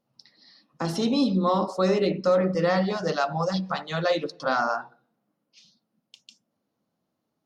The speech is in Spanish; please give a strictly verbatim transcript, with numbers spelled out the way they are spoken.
Asimismo, fue director literario de la "Moda Española Ilustrada".